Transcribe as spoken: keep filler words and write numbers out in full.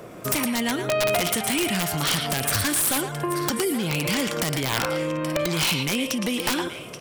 تعملها لتطهيرها في محطات خاصة قبل ما يعيدها للطبيعة لحماية البيئة